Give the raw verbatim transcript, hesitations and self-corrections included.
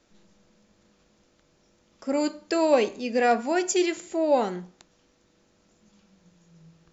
крутой игровой телефон